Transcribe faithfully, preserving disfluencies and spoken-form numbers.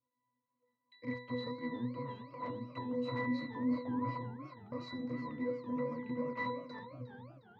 Estos atributos, junto con su físico musculoso, hacen de Goliath una máquina perfecta.